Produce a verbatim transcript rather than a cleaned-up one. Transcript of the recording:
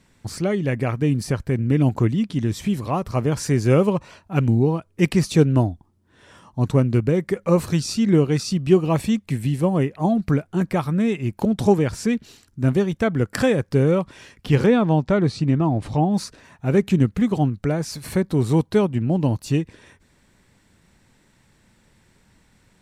En cela, il a gardé une certaine mélancolie qui le suivra à travers ses œuvres, amour et questionnement. Antoine Debec offre ici le récit biographique vivant et ample, incarné et controversé d'un véritable créateur qui réinventa le cinéma en France avec une plus grande place faite aux auteurs du monde entier,